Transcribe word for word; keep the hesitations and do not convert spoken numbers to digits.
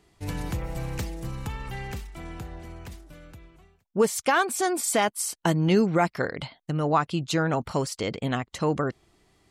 Wisconsin sets a new record, the Milwaukee Journal posted in October.